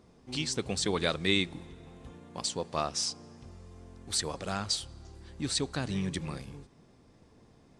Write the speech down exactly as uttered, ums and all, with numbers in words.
Conquista com seu olhar meigo, com a sua paz, o seu abraço e o seu carinho de mãe.